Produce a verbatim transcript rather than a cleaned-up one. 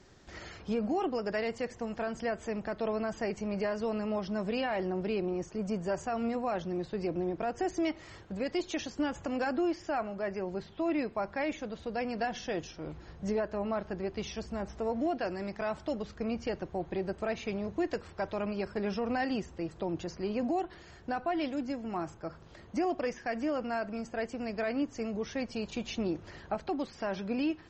Егор, благодаря текстовым трансляциям, которого на сайте «Медиазоны» можно в реальном времени следить за самыми важными судебными процессами, в две тысячи шестнадцатом году и сам угодил в историю, пока еще до суда не дошедшую. девятого марта две тысячи шестнадцатого года на микроавтобус Комитета по предотвращению пыток, в котором ехали журналисты, и в том числе Егор, напали люди в масках. Дело происходило на административной границе Ингушетии и Чечни. Автобус сожгли,